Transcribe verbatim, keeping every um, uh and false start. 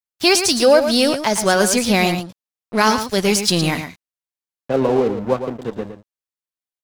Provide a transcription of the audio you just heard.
Here's to your view as well as your hearing. Ralph Withers Junior Hello and welcome to the